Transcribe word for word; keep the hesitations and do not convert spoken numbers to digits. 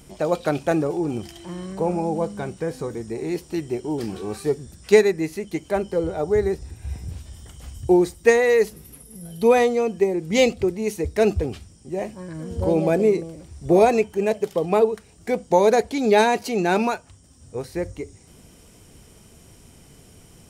estaba cantando uno. Ah. ¿Cómo voy a cantar sobre de este y de uno? O sea, quiere decir que canta los abuelos. Usted es dueño del viento, dice, cantan. ¿Ya? Ah, como ni boani que no te pamau, que por aquí ñachi nama. O sea que